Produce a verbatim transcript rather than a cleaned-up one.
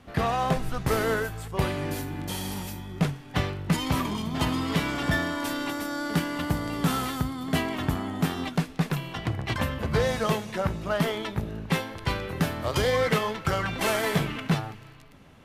calls the birds for you. They don't complain, they don't complain.